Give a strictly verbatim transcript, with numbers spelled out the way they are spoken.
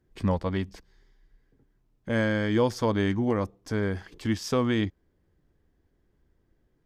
knata dit. Eh, jag sa det igår att eh, kryssar vi